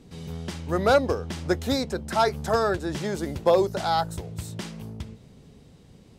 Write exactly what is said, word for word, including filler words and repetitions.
Remember, the key to tight turns is using both axles.